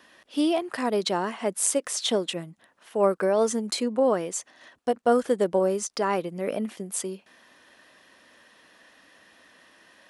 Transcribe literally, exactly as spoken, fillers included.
He and Khadija had six children, four girls and two boys, but both of the boys died in their infancy.